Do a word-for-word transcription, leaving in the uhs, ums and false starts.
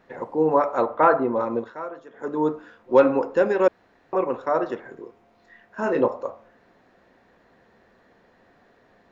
الحكومة القادمة من خارج الحدود والمؤتمرة من خارج الحدود. هذه نقطة.